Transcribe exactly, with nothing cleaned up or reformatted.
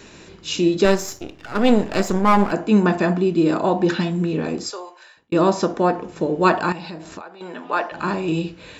she just, I mean, as a mom, I think my family, they are all behind me, right? So they all support for what I have, I mean, what I